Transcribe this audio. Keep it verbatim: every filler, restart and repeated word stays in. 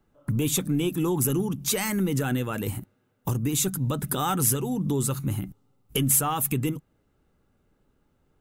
बेशक नेक लोग जरूर चैन में जाने वाले हैं और बेशक बदकार जरूर दोज़ख में हैं। इंसाफ के दिन